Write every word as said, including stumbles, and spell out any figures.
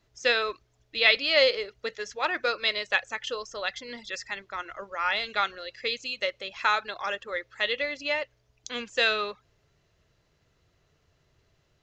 So the idea with this water boatman is that sexual selection has just kind of gone awry and gone really crazy, that they have no auditory predators yet. And so